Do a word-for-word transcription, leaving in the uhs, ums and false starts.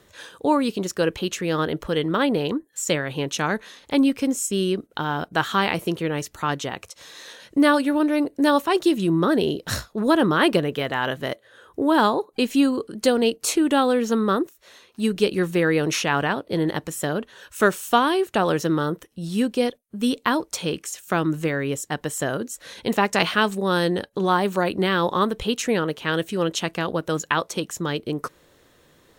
Or you can just go to Patreon and put in my name, Sarah Hanchar, and you can see uh, the Hi, I Think You're Nice project. Now, you're wondering, now if I give you money, what am I going to get out of it? Well, if you donate two dollars a month, you get your very own shout out in an episode. For five dollars a month, you get the outtakes from various episodes. In fact, I have one live right now on the Patreon account if you want to check out what those outtakes might include.